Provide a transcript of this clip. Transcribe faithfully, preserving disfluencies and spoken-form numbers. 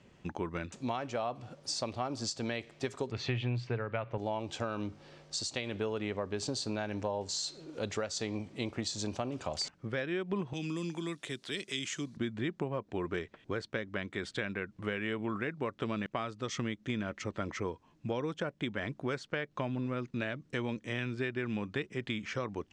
করবেন। My job sometimes is to make difficult decisions that are about the long-term sustainability of our business, and that involves addressing increases in funding costs. Variable home লোনগুলোর ক্ষেত্রে এই সুদ বৃদ্ধির প্রভাব পড়বে। Westpac ব্যাংকের standard variable rate বর্তমানে পাঁচ দশমিক তিন আট শতাংশ। বড় চারটি ব্যাংক ওয়েস্টপ্যাক, কমনওয়েলথ, ন্যাব এবং এএনজেড এর মধ্যে এটি সর্বোচ্চ।